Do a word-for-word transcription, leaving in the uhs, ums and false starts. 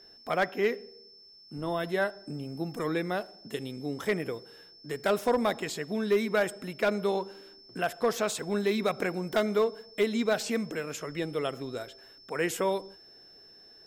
para que no haya ningún problema de ningún género. De tal forma que según le iba explicando las cosas, según le iba preguntando, él iba siempre resolviendo las dudas. Por eso